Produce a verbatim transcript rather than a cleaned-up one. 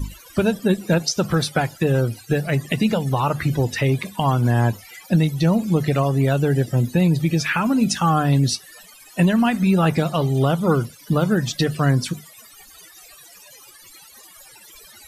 But that, that's the perspective that I, I think a lot of people take on that, and they don't look at all the other different things, because how many times, and there might be like a, a lever leverage difference.